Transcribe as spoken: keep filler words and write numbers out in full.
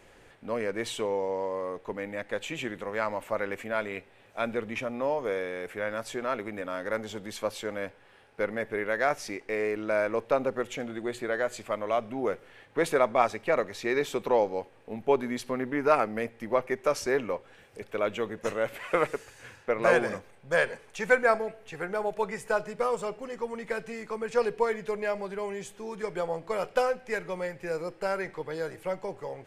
Noi adesso come N H C ci ritroviamo a fare le finali under diciannove, finali nazionali, quindi è una grande soddisfazione per me e per i ragazzi, e l'ottanta per cento di questi ragazzi fanno la A due. Questa è la base. È chiaro che se adesso trovo un po' di disponibilità, metti qualche tassello e te la giochi per, per, per la bene, uno. Bene, ci fermiamo, ci fermiamo pochi istanti di pausa, alcuni comunicati commerciali e poi ritorniamo di nuovo in studio. Abbiamo ancora tanti argomenti da trattare in compagnia di Franco Conca.